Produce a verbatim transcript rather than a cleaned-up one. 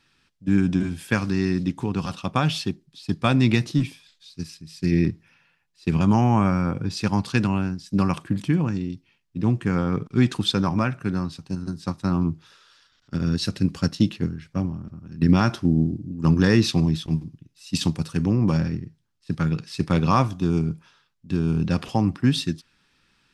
de, de faire des, des cours de rattrapage, c'est, c'est pas négatif. C'est, c'est, c'est, c'est vraiment, euh, c'est rentré dans, la- dans leur culture et, et donc euh, eux, ils trouvent ça normal que dans certaines, certains, euh, certaines pratiques, euh, je sais pas moi, les maths ou, ou l'anglais, ils sont, ils sont, s'ils sont pas très bons, bah, c'est pas, c'est pas grave de, de, d'apprendre plus et